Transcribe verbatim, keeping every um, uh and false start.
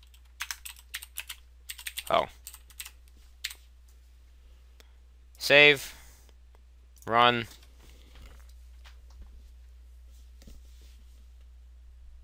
Oh. Save. Run.